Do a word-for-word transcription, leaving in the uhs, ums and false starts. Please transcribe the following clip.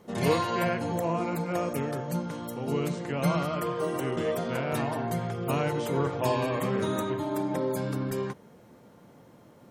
Looked at one another, what was God doing now? Times were hard.